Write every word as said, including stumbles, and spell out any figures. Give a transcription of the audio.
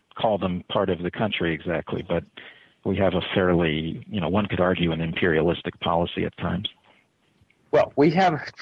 call them part of the country exactly, but we have a fairly, you know, one could argue an imperialistic policy at times. Well, we have